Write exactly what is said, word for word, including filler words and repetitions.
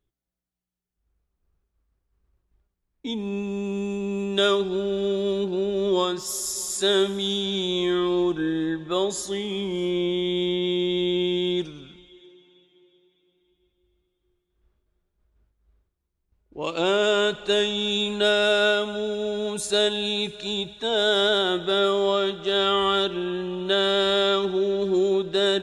إنه هو السميع البصير وآتينا موسى الكتاب وجعلناه هدى